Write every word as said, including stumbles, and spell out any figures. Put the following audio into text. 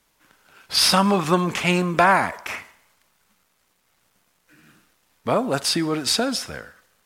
Some of them came back. Well, let's see what it says there.